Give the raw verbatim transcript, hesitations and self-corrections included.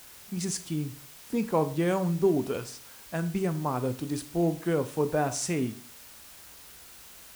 Missus King, think of your own daughters and be a mother to this poor girl for their sake.